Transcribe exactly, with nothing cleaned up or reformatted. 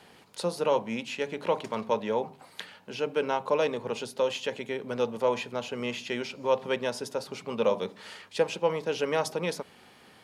Co zrobić, jakie kroki Pan podjął, żeby na kolejnych uroczystościach, jakie będą odbywały się w naszym mieście, już była odpowiednia asysta służb mundurowych? Chciałem przypomnieć też, że miasto nie jest